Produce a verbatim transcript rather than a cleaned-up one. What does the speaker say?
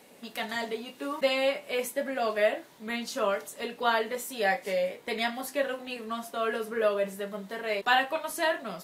mi canal de YouTube de este blogger, Ben Shorts, el cual decía que teníamos que reunirnos todos los bloggers de Monterrey para conocernos.